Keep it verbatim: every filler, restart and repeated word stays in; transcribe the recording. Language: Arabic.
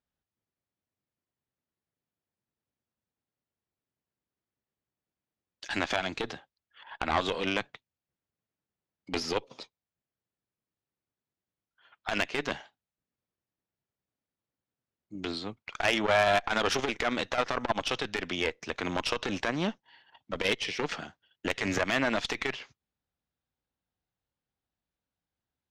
احنا فعلا كده. انا عاوز اقول لك. بالظبط. انا كده. بالظبط، ايوه. انا بشوف الكام التلات اربع ماتشات الدربيات، لكن الماتشات التانية ما بقتش اشوفها. لكن زمان انا افتكر.